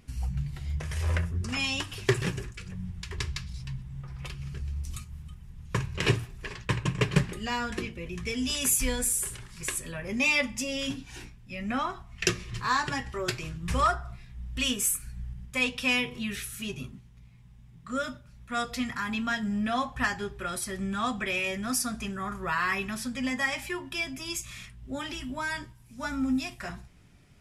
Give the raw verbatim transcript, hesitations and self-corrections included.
make laundry very delicious, it's a lot of energy, you know, and my protein. But please take care your feeding. Good protein animal, no product process, no bread, no something not right, no something like that. If you get this, only one one muñeca,